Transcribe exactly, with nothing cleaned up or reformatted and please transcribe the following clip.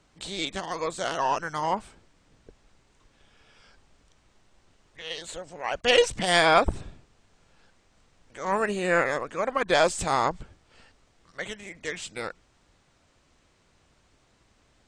key toggles that on and off. Okay, so for my base path, go over here, and I'm going to go to my desktop, make a new dictionary.